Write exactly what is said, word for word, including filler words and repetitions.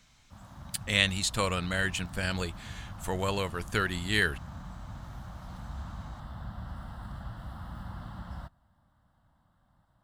and he's taught on marriage and family for well over thirty years.